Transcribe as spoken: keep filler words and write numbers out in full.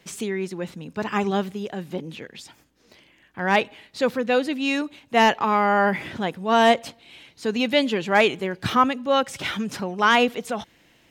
series with me, but I love the Avengers. All right. So for those of you that are like, what? So the Avengers, right? They're comic books come to life. It's a